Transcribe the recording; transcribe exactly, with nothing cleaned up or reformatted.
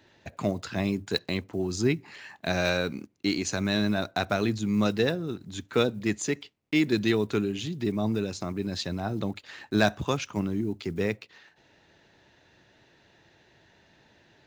contrainte imposée. Euh, et, et ça m'amène à, à parler du modèle, du code d'éthique et de déontologie des membres de l'Assemblée nationale. Donc, l'approche qu'on a eue au Québec